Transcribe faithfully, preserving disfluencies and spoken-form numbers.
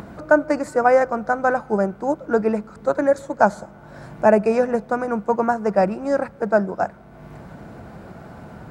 Es importante que se vaya contando a la juventud lo que les costó tener su casa, para que ellos les tomen un poco más de cariño y respeto al lugar.